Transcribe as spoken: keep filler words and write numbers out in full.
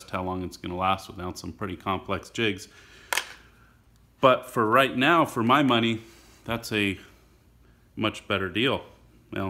how long it's going to last without some pretty complex jigs. But for right now, for my money, that's a much better deal. Well,